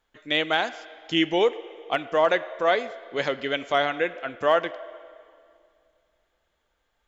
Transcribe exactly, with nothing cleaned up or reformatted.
name as keyboard, and product price we have given five hundred, and product